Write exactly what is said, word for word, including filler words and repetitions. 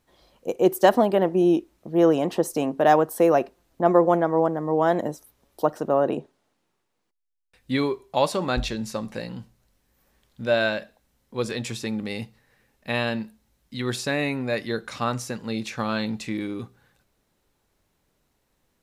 it's definitely going to be really interesting. But I would say like number one, number one, number one is flexibility. You also mentioned something that was interesting to me. And you were saying that you're constantly trying to